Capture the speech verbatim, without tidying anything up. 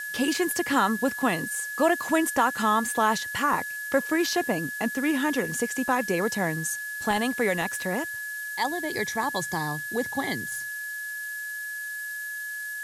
Occasions to come with Quince. Go to quince.com slash pack for free shipping and three sixty-five day returns. Planning for your next trip? Elevate your travel style with Quince.